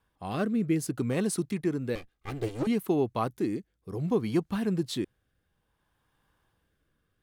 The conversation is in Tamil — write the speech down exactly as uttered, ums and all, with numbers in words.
ஆர்மி பேஸுக்கு மேல சுத்திட்டு இருந்த அந்த யுஎஃப்ஓவ பாத்து ரொம்ப வியப்பா இருந்துச்சு.